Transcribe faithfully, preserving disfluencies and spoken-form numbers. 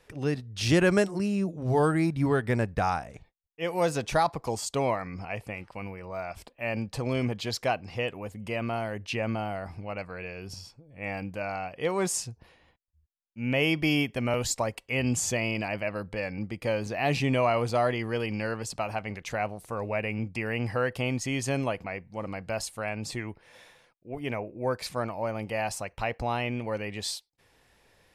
legitimately worried you were going to die. It was a tropical storm, I think, when we left. And Tulum had just gotten hit with Gemma or Gemma or whatever it is. And uh, it was maybe the most like insane I've ever been, because as you know, I was already really nervous about having to travel for a wedding during hurricane season. Like my one of my best friends who, you know, works for an oil and gas like pipeline where they just